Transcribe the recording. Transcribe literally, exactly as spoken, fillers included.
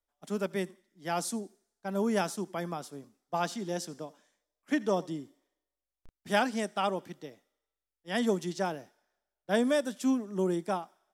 အထူးသဖြင့်ယာစုကနဦးယာစုပိုင်းမှာဆိုရင်ဘာရှိလဲဆိုတော့ခရစ်တော်ဒီဘုရားခင်သားတော်ဖြစ်တယ်အရင်ယုံကြည်ကြတယ်ဒါပေမဲ့တချို့လူတွေက